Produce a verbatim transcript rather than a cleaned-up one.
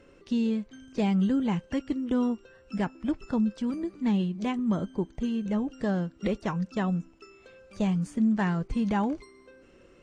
Kia, chàng lưu lạc tới kinh đô, gặp lúc công chúa nước này đang mở cuộc thi đấu cờ để chọn chồng. Chàng xin vào thi đấu.